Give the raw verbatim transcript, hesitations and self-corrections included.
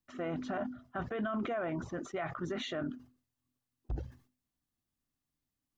Theatre have been ongoing since the acquisition.